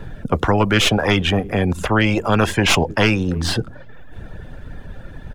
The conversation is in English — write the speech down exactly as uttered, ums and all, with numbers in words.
a prohibition agent, and three unofficial aides.